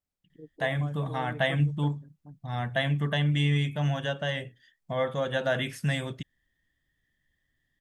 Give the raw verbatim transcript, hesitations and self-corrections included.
Time to हाँ time to हाँ time to time भी कम हो जाता है, और तो ज्यादा रिस्क नहीं होती।